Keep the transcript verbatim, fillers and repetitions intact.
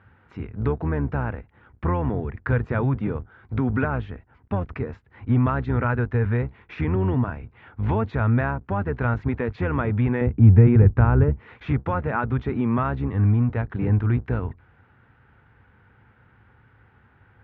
documentare, promo-uri, cărți audio, dublaje, podcast, imagini radio T V și nu numai. Vocea mea poate transmite cel mai bine ideile tale și poate aduce imagini în mintea clientului tău.